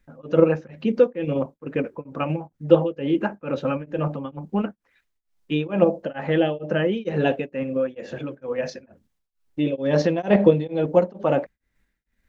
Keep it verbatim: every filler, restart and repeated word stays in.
otro refresquito que no, porque compramos dos botellitas, pero solamente nos tomamos una. Y bueno, traje la otra ahí, es la que tengo y eso es lo que voy a cenar. Y lo voy a cenar escondido en el cuarto para que